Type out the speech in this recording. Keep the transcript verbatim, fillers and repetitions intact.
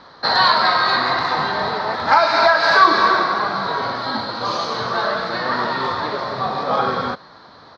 How's he got students?